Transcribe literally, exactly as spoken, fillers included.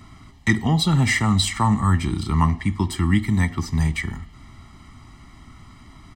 It also has shown strong urges among people to reconnect with nature.